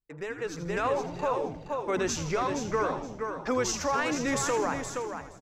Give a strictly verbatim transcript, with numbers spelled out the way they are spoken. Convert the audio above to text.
There is no hope for this young girl who is trying to do so right.